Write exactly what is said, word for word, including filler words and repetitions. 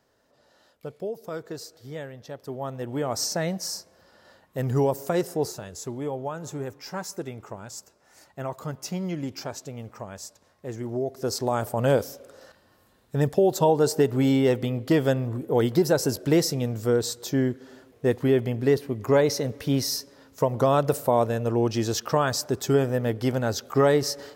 But Paul focused here in chapter one that we are saints and who are faithful saints. So we are ones who have trusted in Christ and are continually trusting in Christ as we walk this life on earth. And then Paul told us that we have been given, or he gives us his blessing in verse two, that we have been blessed with grace and peace from God the Father and the Lord Jesus Christ. The two of them have given us grace